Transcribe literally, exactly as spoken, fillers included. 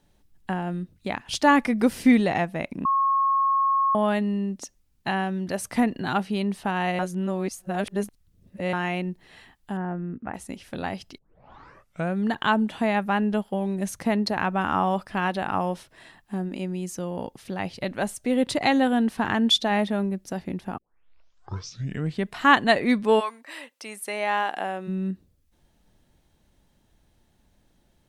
ähm, ja, starke Gefühle erwecken. Und ähm, das könnten auf jeden Fall sein, ähm, weiß nicht, vielleicht ähm, eine Abenteuerwanderung. Es könnte aber auch gerade auf ähm, irgendwie so vielleicht etwas spirituelleren Veranstaltungen gibt es auf jeden Fall auch irgendwelche Partnerübungen, die sehr ähm,